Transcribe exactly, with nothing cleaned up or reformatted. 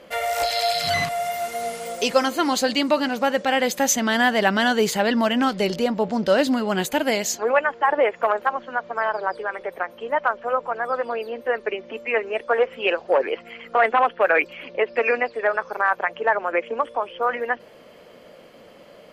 Y conocemos el tiempo que nos va a deparar esta semana de la mano de Isabel Moreno del tiempo punto es. Muy buenas tardes. Muy buenas tardes. Comenzamos una semana relativamente tranquila, tan solo con algo de movimiento en principio el miércoles y el jueves. Comenzamos por hoy. Este lunes será una jornada tranquila, como decimos, con sol y unas